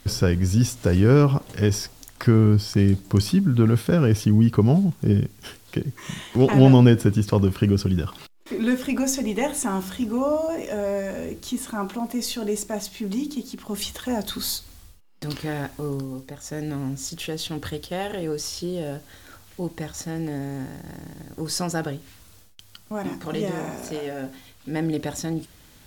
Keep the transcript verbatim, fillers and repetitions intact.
Ça existe ailleurs. Est-ce que c'est possible de le faire? Et si oui, comment? Et où Alors, on en est de cette histoire de frigo solidaire? Le frigo solidaire, c'est un frigo euh, qui serait implanté sur l'espace public et qui profiterait à tous. Donc euh, aux personnes en situation précaire et aussi euh, aux personnes euh, aux sans-abri. Voilà. Pour les deux, a... c'est euh, même les personnes